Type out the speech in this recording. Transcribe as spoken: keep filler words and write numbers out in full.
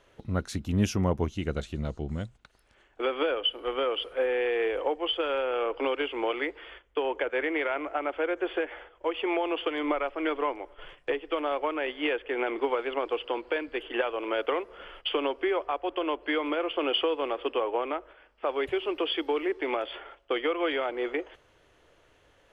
Να ξεκινήσουμε από εκεί καταρχήν να πούμε. Βεβαίως, βεβαίως. Ε, όπως ε, γνωρίζουμε όλοι, το Κατερίνι Run αναφέρεται σε, όχι μόνο στον ημιμαραθώνιο δρόμο. Έχει τον αγώνα υγείας και δυναμικού βαδίσματος των πέντε χιλιάδων μέτρων, στον οποίο, από τον οποίο μέρος των εσόδων αυτού του αγώνα θα βοηθήσουν το συμπολίτη μας, τον Γιώργο Ιωαννίδη,